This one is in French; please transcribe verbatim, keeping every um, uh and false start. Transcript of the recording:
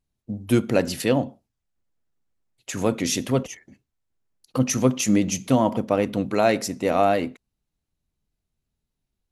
deux plats différents. Tu vois que chez toi, tu, quand tu vois que tu mets du temps à préparer ton plat, et cetera, et